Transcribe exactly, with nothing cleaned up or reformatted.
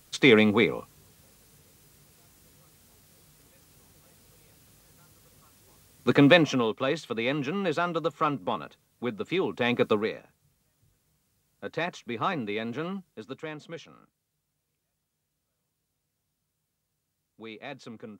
Steering wheel. The conventional place for the engine is under the front bonnet, with the fuel tank at the rear. Attached behind the engine is the transmission. We add some control.